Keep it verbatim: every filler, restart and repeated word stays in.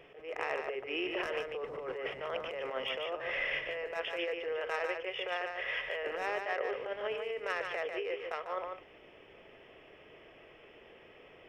اردبیل، همینطور کردستان، کرمانشاه، بخش‌هایی از جنوب غرب کشور و در استان‌های مرکزی اصفهان